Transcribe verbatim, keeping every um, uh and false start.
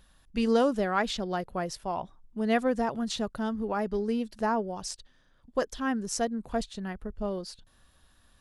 Below there I shall likewise fall, whenever that one shall come who I believed thou wast, what time the sudden question I proposed.